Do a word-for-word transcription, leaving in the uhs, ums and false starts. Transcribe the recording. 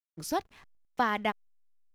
xuất và đặc